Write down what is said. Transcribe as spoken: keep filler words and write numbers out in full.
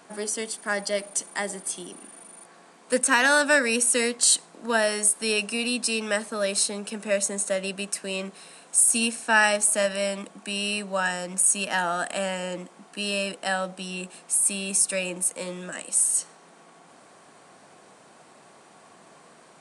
research project as a team. The title of our research was the agouti gene methylation comparison study between C five seven B one C L and B A L B C strains in mice.